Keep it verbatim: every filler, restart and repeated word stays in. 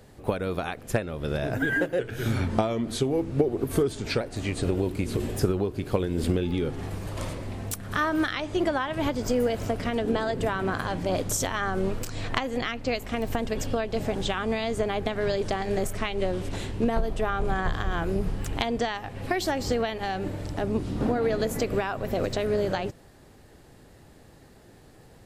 Quite over Act ten over there. um, so what, what first attracted you to the Wilkie to the Wilkie Collins milieu? Um, I think a lot of it had to do with the kind of melodrama of it. Um, as an actor, it's kind of fun to explore different genres, and I'd never really done this kind of melodrama. Um, and uh, Herschel actually went a, a more realistic route with it, which I really liked.